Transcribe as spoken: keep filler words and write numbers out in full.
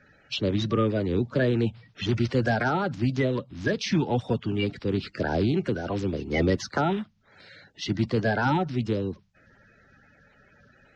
vyzbrojovanie Ukrajiny, že by teda rád videl väčšiu ochotu niektorých krajín, teda rozumej Nemecka, že by teda rád videl